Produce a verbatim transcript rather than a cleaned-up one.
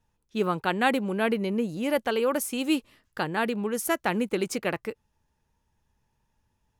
இவன் கண்ணாடி முன்னாடி நின்னு ஈரத் தலையோட சீவி, கண்ணாடி முழுசா தண்ணி தெளிச்சு கெடக்கு.